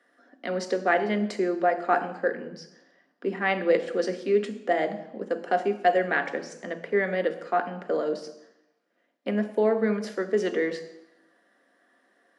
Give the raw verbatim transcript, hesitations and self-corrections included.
and was divided in two by cotton curtains, behind which was a huge bed with a puffy feather mattress and a pyramid of cotton pillows. In the four rooms for visitors,